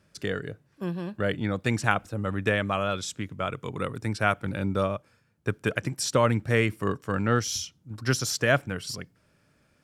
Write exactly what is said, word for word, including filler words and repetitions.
scarier, mm-hmm. right? You know, things happen to him every day. I'm not allowed to speak about it, but whatever, things happen. And uh, the, the, I think the starting pay for, for a nurse, just a staff nurse, is like